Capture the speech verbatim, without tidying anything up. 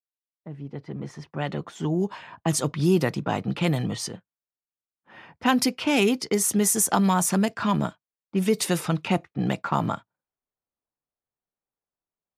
erwiderte Misses Braddock so, als ob jeder die beiden kennen müsse. »Tante Kate ist Misses Amasa Maccomer, die Witwe von Captain Maccomer.«